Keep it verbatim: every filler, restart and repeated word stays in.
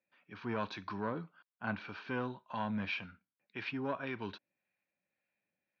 if we are to grow and fulfill our mission. If you are able to